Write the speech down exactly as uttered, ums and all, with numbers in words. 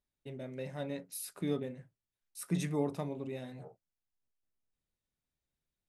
Diyeyim ben, meyhane sıkıyor beni. Sıkıcı bir ortam olur yani.